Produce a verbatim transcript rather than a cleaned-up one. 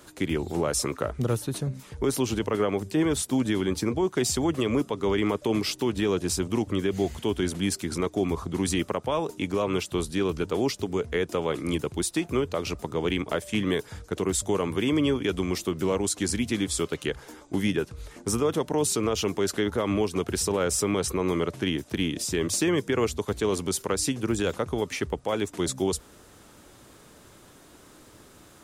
Кирилл Власенко. Здравствуйте. Вы слушаете программу «В теме», в студии Валентин Бойко. Сегодня мы поговорим о том, что делать, если вдруг, не дай бог, кто-то из близких, знакомых, друзей пропал, и главное, что сделать для того, чтобы этого не допустить. Ну и также поговорим о фильме, который в скором времени, я думаю, что белорусские зрители все-таки увидят. Задавать вопросы нашим поисковикам можно, присылая смс на номер три три семь семь. И первое, что хотелось бы спросить, друзья, как вы вообще попали в поисковое